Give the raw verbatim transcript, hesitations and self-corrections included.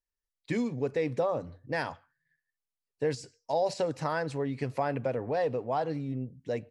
do what they've done. Now, there's also times where you can find a better way, but why do you like